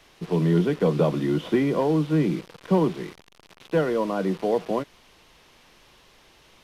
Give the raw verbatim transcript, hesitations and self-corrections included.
Music of W C O Z, Cozy, Stereo ninety-four point